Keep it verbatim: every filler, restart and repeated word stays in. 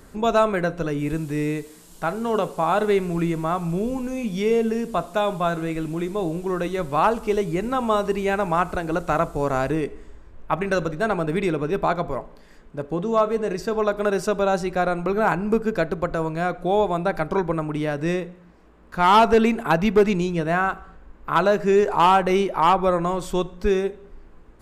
ஒன்பதாம் இடத்துல இருந்து தன்னோட பார்வை மூலியமாக மூணு ஏழு பத்தாம் பார்வைகள் மூலியமாக உங்களுடைய வாழ்க்கையில் என்ன மாதிரியான மாற்றங்களை தரப்போகிறாரு அப்படின்றத பற்றி தான் நம்ம இந்த வீடியோவில் பற்றி பார்க்க போகிறோம். இந்த பொதுவாகவே இந்த ரிஷப லக்ன ரிஷப ராசிக்கார அன்பர்கள் அன்புக்கு கட்டுப்பட்டவங்க, கோவம் வந்தால் கண்ட்ரோல் பண்ண முடியாது, காதலின் அதிபதி நீங்கள் தான், அழகு ஆடை ஆபரணம் சொத்து